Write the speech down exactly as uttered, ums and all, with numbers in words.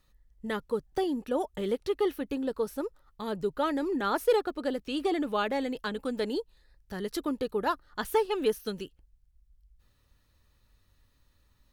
నా కొత్త ఇంట్లో ఎలక్ట్రికల్ ఫిట్టింగ్ల కోసం ఆ దుకాణం నాసిరకపు గల తీగలను వాడాలని అనుకుందని తలచుకుంటే కూడా అసహ్యం వేస్తుంది.